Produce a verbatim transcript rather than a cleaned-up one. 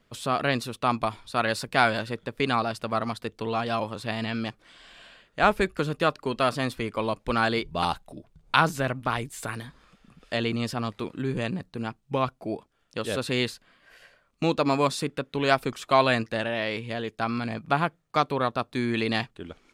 tuossa Rangers Tampa-sarjassa käy ja sitten finaaleista varmasti tullaan jauhaseen enemmän. Ja F yksi jatkuu taas ensi viikonloppuna, eli Baku. Azerbaidžan, eli niin sanottu lyhennettynä Baku, jossa yep. siis muutama vuosi sitten tuli F yksi kalentereihin, eli tämmöinen vähän katurata-tyylinen Kyllä.